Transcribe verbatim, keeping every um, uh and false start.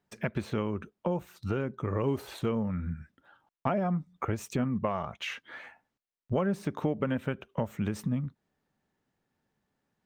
Episode of The Growth Zone. I am Christian Bartsch. What is the core benefit of listening?